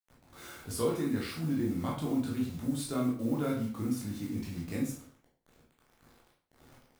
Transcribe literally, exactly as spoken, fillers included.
Es sollte in der Schule den Matheunterricht boostern oder die künstliche Intelligenz